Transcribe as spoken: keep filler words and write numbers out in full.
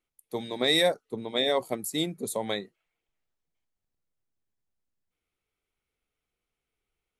تمنمية تمنمية وخمسين تسعمية.